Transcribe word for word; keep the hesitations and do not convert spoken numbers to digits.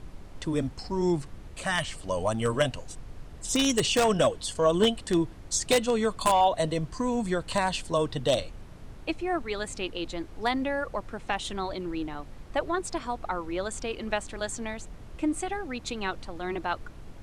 to improve cash flow on your rentals. See the show notes for a link to schedule your call and improve your cash flow today. If you're a real estate agent, lender, or professional in Reno that wants to help our real estate investor listeners, consider reaching out to learn about